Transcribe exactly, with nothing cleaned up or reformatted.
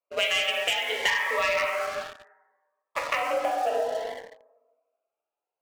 when I accepted that's who I am. I think that's what